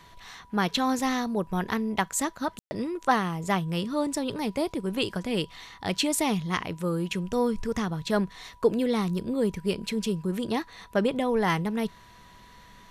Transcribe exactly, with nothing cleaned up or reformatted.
mà cho ra một món ăn đặc sắc, hấp dẫn và giải ngấy hơn trong những ngày Tết thì quý vị có thể uh, chia sẻ lại với chúng tôi, Thu Thảo, Bảo Trâm cũng như là những người thực hiện chương trình quý vị nhé. Và biết đâu là năm nay